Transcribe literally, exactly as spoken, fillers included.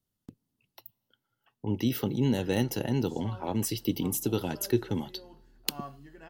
Um die von Ihnen erwähnte Änderung haben sich die Dienste bereits gekümmert.